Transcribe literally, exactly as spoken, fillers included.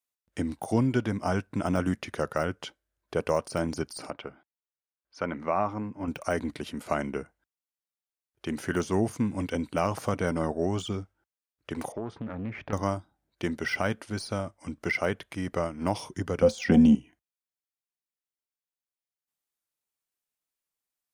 im Grunde dem alten Analytiker galt, der dort seinen Sitz hatte, seinem wahren und eigentlichen Feinde, dem Philosophen und Entlarver der Neurose, dem großen Ernüchterer, dem Bescheidwisser und Bescheidgeber noch über das Genie.